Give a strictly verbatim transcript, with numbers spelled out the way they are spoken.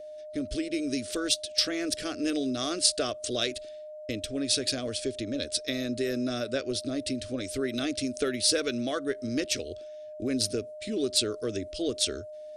completing the first transcontinental nonstop flight in twenty-six hours, fifty minutes. And in uh, that was nineteen twenty-three. nineteen thirty-seven, Margaret Mitchell wins the Pulitzer or the Pulitzer